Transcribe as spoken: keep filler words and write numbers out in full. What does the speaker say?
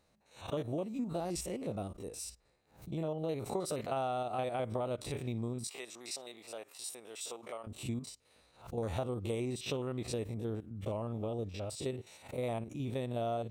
Like, what do you guys think about this? You know, like, of course, like, uh, I, I brought up Tiffany Moon's kids recently because I just think they're so darn cute. Or Heather Gay's children because I think they're darn well adjusted. And even uh,